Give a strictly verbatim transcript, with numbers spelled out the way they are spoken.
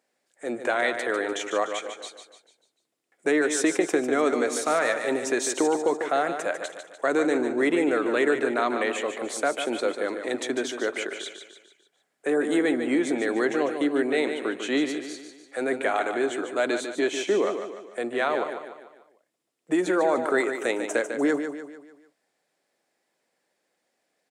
and dietary instructions. They are seeking to know the Messiah in his historical context, rather than reading their later denominational conceptions of him into the Scriptures. They are even using the original Hebrew names for Jesus and the God of Israel, that is, Yeshua and Yahweh. These are all great things that we